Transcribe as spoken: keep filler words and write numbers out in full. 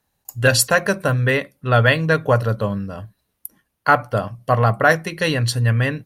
Destaca també l'avenc de Quatretonda, apte per la pràctica i ensenyament